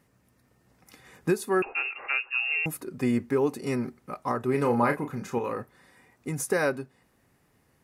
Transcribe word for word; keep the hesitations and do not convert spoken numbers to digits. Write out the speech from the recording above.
This version removed the built-in Arduino microcontroller. Instead,